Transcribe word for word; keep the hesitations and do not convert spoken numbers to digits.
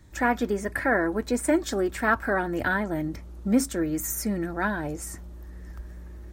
Tragedies occur which essentially trap her on the island. Mysteries soon arise.